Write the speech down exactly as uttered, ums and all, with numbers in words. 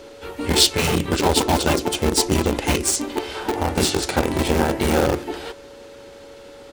your speed, which also alternates between speed and pace. Uh, this just kind of gives you an idea of